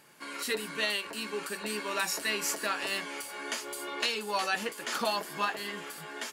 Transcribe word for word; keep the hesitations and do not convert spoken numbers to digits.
Chitty bang, Evel Knievel, I stay stuntin'. AWOL, I hit the cough button.